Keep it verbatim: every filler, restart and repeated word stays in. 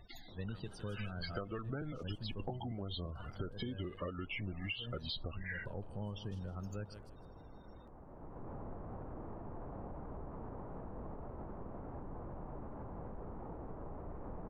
C'est un dolmen de type angoumoisin, daté de à le tumulus a disparu.